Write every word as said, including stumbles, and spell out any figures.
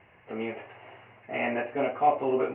from you, and that's going to cost a little bit